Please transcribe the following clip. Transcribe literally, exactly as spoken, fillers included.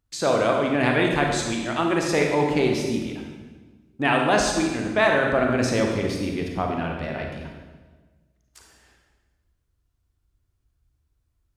soda, or you're going to have any type of sweetener, I'm going to say okay to stevia. Now, less sweetener the better, but I'm going to say okay to stevia. It's probably not a bad idea.